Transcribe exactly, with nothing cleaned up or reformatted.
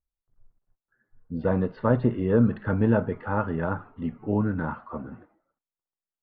Seine zweite Ehe mit Camilla Beccaria blieb ohne Nachkommen.